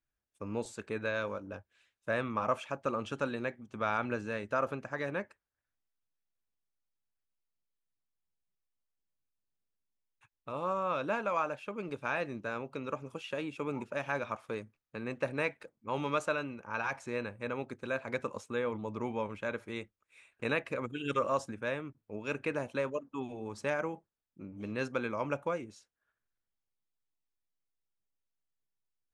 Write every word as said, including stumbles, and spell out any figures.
في النص كده ولا؟ فاهم، معرفش حتى الانشطه اللي هناك بتبقى عامله ازاي. تعرف انت حاجه هناك؟ اه لا، لو على الشوبينج فعادي، انت ممكن نروح نخش اي شوبينج في اي حاجه حرفيا، لان انت هناك هم مثلا على عكس هنا. هنا ممكن تلاقي الحاجات الاصليه والمضروبه ومش عارف ايه. هناك مفيش غير الاصلي، فاهم؟ وغير كده هتلاقي برضو سعره بالنسبه للعمله كويس.